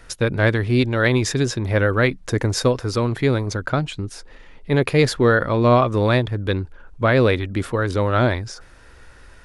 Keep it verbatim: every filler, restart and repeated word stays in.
that neither he nor any citizen had a right to consult his own feelings or conscience in a case where a law of the land had been violated before his own eyes.